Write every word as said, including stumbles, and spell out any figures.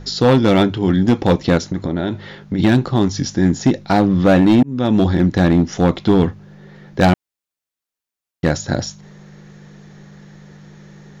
سال دارن تولید پادکست میکنن، میگن کانسیستنسی اولین و مهمترین فاکتور در پادکست هست.